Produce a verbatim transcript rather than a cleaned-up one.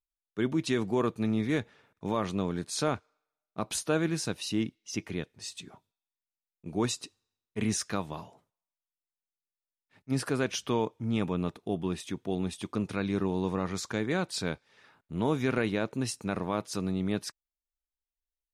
Прибытие в город на Неве важного лица обставили со всей секретностью. Гость рисковал. Не сказать, что небо над областью полностью контролировала вражеская авиация, но вероятность нарваться на немецкий